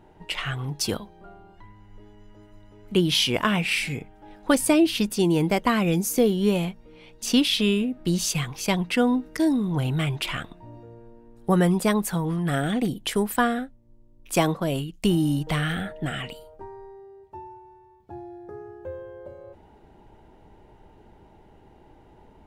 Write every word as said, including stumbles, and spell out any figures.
长久。历时二十或三十几年的大人岁月，其实比想象中更为漫长。我们将从哪里出发，将会抵达哪里。